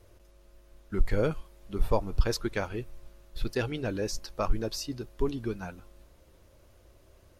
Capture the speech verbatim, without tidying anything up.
Le chœur, de forme presque carrée, se termine à l'est par une abside polygonale.